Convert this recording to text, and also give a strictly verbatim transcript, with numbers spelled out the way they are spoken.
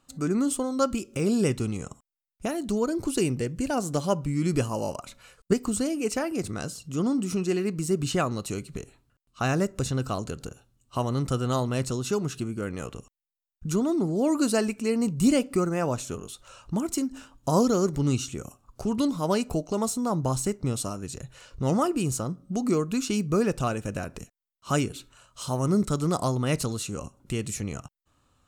bölümün sonunda bir elle dönüyor. Yani duvarın kuzeyinde biraz daha büyülü bir hava var. Ve kuzeye geçer geçmez Jon'un düşünceleri bize bir şey anlatıyor gibi. Hayalet başını kaldırdı. Havanın tadını almaya çalışıyormuş gibi görünüyordu. Jon'un Warg özelliklerini direkt görmeye başlıyoruz. Martin ağır ağır bunu işliyor. Kurdun havayı koklamasından bahsetmiyor sadece. Normal bir insan bu gördüğü şeyi böyle tarif ederdi. Hayır, havanın tadını almaya çalışıyor diye düşünüyor.